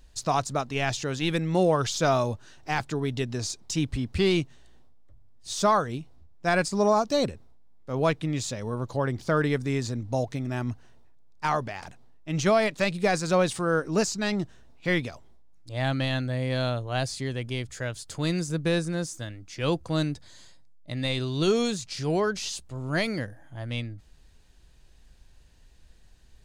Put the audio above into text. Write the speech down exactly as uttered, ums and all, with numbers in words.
thoughts about the Astros, even more so after we did this T P P. Sorry that it's a little outdated, but what can you say? We're recording thirty of these and bulking them. Our bad. Enjoy it. Thank you guys, as always, for listening. Here you go. Yeah, man. They uh, last year they gave Trev's Twins the business, then Jokeland, and they lose George Springer. I mean,